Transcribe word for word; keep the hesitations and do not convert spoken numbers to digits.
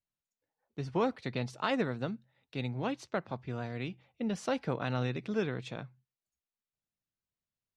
This worked against either of them, gaining widespread popularity in the psychoanalytic literature.